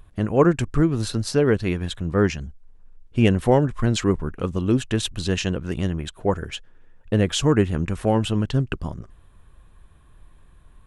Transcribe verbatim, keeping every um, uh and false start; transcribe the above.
In order to prove the sincerity of his conversion, he informed Prince Rupert of the loose disposition of the enemy's quarters, and exhorted him to form some attempt upon them.